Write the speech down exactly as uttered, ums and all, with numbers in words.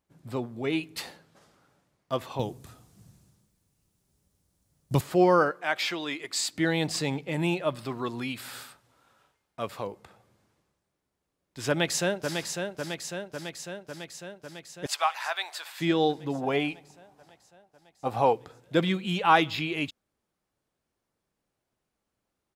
the weight of hope before actually experiencing any of the relief of hope. Does that make sense? That makes sense? That makes sense? That makes sense? That makes sense? That makes sense? It's about having to feel the weight of hope. W E I G H